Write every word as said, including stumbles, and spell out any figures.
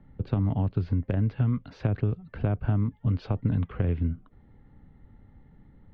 Bedeutsame Orte sind Bentham, Settle, Clapham und Sutton in Craven.